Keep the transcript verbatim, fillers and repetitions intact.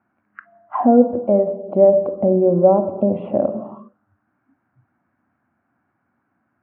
Hope is just a Europe issue.